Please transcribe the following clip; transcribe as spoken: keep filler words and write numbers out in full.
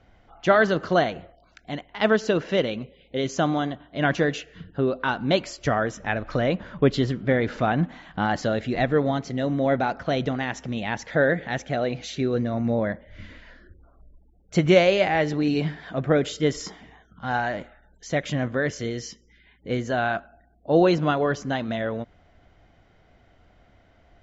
Jars of clay. And ever so fitting, it is someone in our church who uh, makes jars out of clay, which is very fun. Uh, so if you ever want to know more about clay, don't ask me. Ask her. Ask Kelly. She will know more. Today, as we approach this uh, section of verses, is uh, always my worst nightmare.